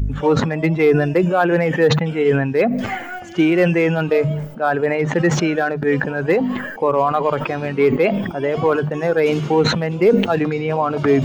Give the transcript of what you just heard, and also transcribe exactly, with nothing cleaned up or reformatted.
റീഇൻഫോഴ്സ്മെന്റും ചെയ്യുന്നുണ്ട്, ഗാൽവനൈസേഷനും ചെയ്യുന്നുണ്ട്. സ്റ്റീൽ എന്ത് ചെയ്യുന്നുണ്ട്? ഗാൽവനൈസ്ഡ് സ്റ്റീലാണ് ഉപയോഗിക്കുന്നത് കൊറോണ കുറയ്ക്കാൻ വേണ്ടിയിട്ട്. അതേപോലെ തന്നെ റീഇൻഫോഴ്സ്മെന്റ് അലുമിനിയം ആണ് ഉപയോഗിക്കുന്നത്.